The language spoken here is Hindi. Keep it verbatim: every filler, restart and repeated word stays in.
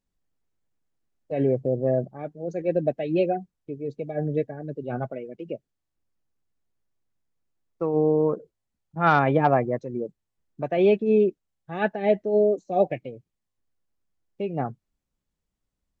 चलिए फिर आप हो सके तो बताइएगा, क्योंकि उसके बाद मुझे काम है तो जाना पड़ेगा, ठीक है। तो हाँ, याद आ गया, चलिए बताइए कि हाथ आए तो सौ कटे, ठीक ना।